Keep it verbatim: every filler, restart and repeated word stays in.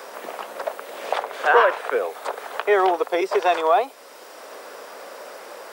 Ah. Right, Phil. Here are all the pieces anyway.